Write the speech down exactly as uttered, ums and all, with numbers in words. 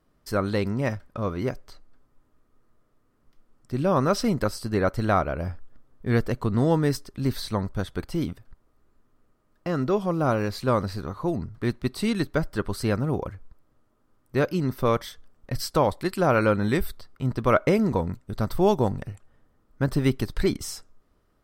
sedan länge övergett. Det lönar sig inte att studera till lärare ur ett ekonomiskt livslångt perspektiv. Ändå har lärares lönesituation blivit betydligt bättre på senare år. Det har införts ett statligt lärarlönelyft inte bara en gång utan två gånger. Men till vilket pris?